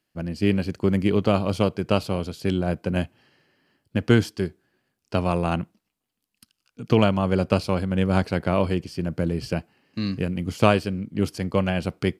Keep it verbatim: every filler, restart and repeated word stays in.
Niin siinä sitten kuitenkin Utah osoitti tasonsa sillä, että ne, ne pystyi tavallaan tulemaan vielä tasoihin, meni vähäksi aikaa ohikin siinä pelissä mm. ja niin kuin sai sen, just sen koneensa